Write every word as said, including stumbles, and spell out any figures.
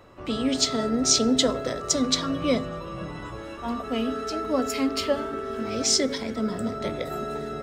比喻成行走的正昌院。往回经过餐车，来四排的满满的人，